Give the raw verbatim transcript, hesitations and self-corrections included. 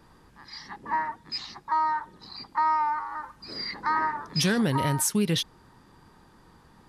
German and Swedish